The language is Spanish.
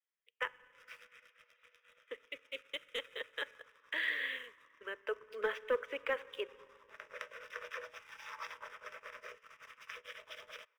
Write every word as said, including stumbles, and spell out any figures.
Más, to- más tóxicas que